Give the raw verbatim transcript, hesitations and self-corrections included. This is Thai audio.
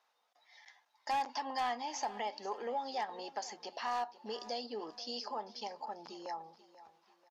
การทำงานให้สำเร็จลุล่วงอย่างมีประสิทธิภาพมิได้อยู่ที่คนเพียงคนเดียว